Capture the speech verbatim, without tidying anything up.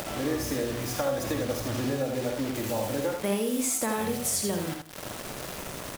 Res je, izhajali iz tega, da smo želeli delati nekaj dobrega. They started slow.